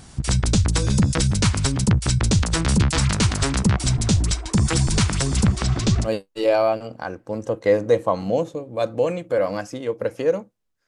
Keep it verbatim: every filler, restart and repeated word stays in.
No llegaban al punto que es de famoso Bad Bunny, pero aún así yo prefiero